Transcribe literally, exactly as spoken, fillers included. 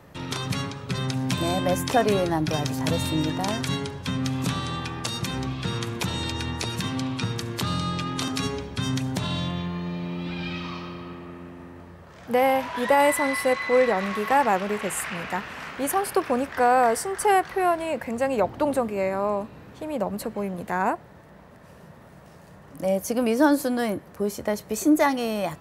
네, 메스터리 난도 아주 잘했습니다. 네, 이다혜 선수의 볼 연기가 마무리됐습니다. 이 선수도 보니까 신체 표현이 굉장히 역동적이에요. 힘이 넘쳐 보입니다. 네, 지금 이 선수는 보시다시피 신장이